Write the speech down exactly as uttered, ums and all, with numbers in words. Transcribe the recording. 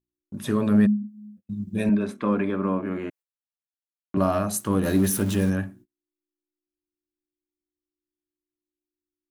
Secondo me, band storiche proprio, che la storia di questo genere.